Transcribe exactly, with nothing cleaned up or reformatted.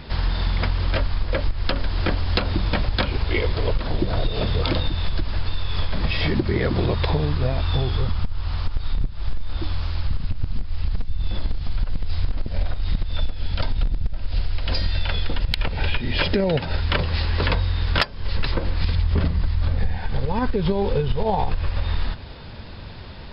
Should be able to pull that over. Should be able to pull that over. She's still. The lock is, is off.